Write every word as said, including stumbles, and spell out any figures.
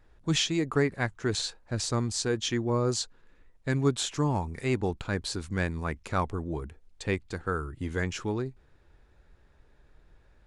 Was she a great actress, as some said she was? And would strong, able types of men like Cowperwood take to her eventually?